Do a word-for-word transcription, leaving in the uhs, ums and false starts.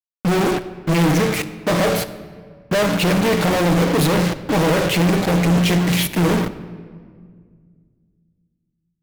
bu mevcut. Fakat ben kendi kanalıma özel olarak kendi kontrolü çekmek istiyorum.